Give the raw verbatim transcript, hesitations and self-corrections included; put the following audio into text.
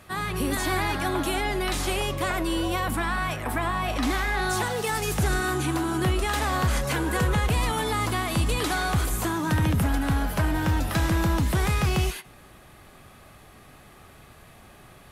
이제 용기를 낼 시간이야 right right now. 참견이 선 행문을 열어 당당하게 올라가 이 길로. So I run up run up run away.